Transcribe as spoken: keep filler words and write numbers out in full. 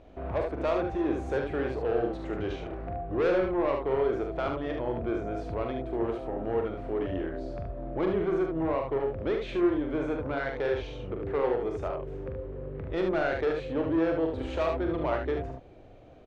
Hospitality is centuries-old tradition. Gouelem Morocco is a family-owned business running tours for more than forty years. When you visit Morocco, make sure you visit Marrakesh, the Pearl of the South. In Marrakesh, you'll be able to shop in the market,